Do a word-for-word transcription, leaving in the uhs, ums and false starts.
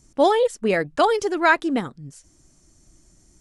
Boys, we are going to the Rocky Mountains.